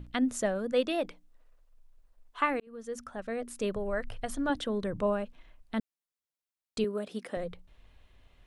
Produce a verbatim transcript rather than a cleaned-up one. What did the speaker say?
And so they did. Harry was as clever at stable work as a much older boy, and do what he could.